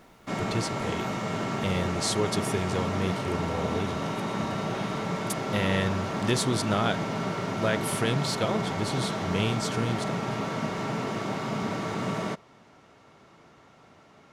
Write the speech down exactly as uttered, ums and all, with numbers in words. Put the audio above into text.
participate in the sorts of things that would make you a moral agent. And this was not like fringe scholarship. This was mainstream stuff.